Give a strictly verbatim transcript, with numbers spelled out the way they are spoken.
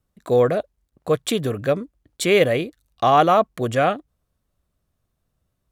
code कोच्चिदुर्गम् Cherai Alappuzha